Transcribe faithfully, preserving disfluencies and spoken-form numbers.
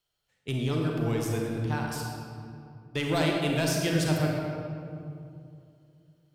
in younger boys than in the past. They write, investigators have